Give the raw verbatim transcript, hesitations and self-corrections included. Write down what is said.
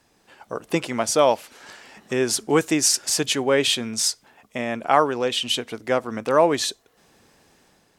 or thinking myself, is with these situations and our relationship to the government, they're always